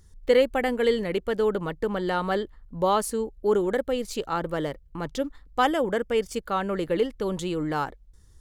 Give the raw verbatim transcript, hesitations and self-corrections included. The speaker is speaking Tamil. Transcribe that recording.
திரைப்படங்களில் நடிப்பதோடு மட்டுமல்லாமல், பாசு ஒரு உடற்பயிற்சி ஆர்வலர் மற்றும் பல உடற்பயிற்சி காணொளிகளில் தோன்றியுள்ளார்.